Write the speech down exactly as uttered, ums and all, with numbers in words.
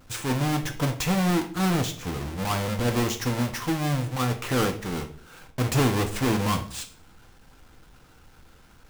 is for me to continue earnestly my endeavors to retrieve my character until the three months.